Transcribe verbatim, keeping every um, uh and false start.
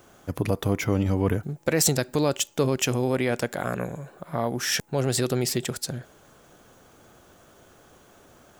podľa toho, čo oni hovoria. Presne tak, podľa toho, čo hovoria, tak áno. A už môžeme si o tom myslieť, čo chceme.